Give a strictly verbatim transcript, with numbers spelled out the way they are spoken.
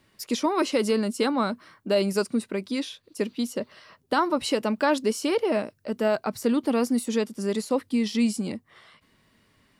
С Кишом вообще отдельная тема. Да, я не заткнусь про Киш, терпите. Там вообще, там каждая серия — это абсолютно разный сюжет, это зарисовки из жизни.